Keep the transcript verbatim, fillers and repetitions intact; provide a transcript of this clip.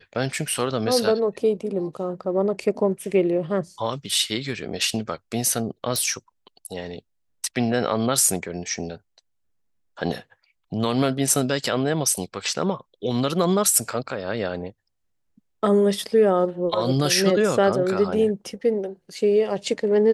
Ben çünkü sonra da Ama mesela ben okey değilim kanka. Bana kekomsu geliyor. Ha. abi şeyi görüyorum ya, şimdi bak bir insanın az çok yani tipinden anlarsın, görünüşünden. Hani normal bir insanı belki anlayamazsın ilk bakışta ama onların anlarsın kanka ya yani. Anlaşılıyor abi bu arada. Net. Anlaşılıyor Zaten kanka hani. dediğin tipin şeyi açık ve net